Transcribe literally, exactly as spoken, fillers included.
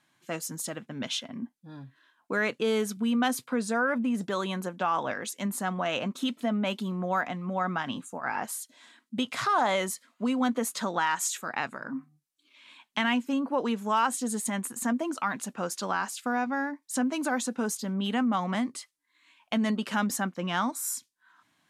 instead of the mission, mm. where it is we must preserve these billions of dollars in some way and keep them making more and more money for us because we want this to last forever. And I think what we've lost is a sense that some things aren't supposed to last forever. Some things are supposed to meet a moment and then become something else.